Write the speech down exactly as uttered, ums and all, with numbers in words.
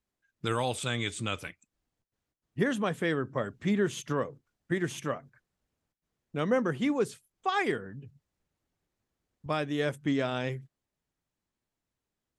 They're all saying it's nothing. Here's my favorite part. Peter Strzok. Peter Strzok. Now, remember, he was fired by the F B I